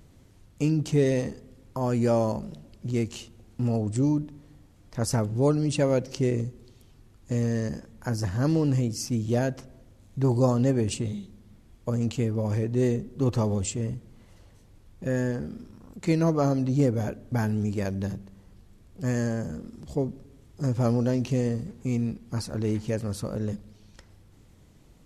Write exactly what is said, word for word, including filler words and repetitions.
اینکه آیا یک موجود تصور می شود که از همون حیثیت دوگانه بشه با اینکه واحد دوتا باشه، که اینا به هم دیگه بر, بر می گردد. خب فرمودن که این مسئله یکی از مسائل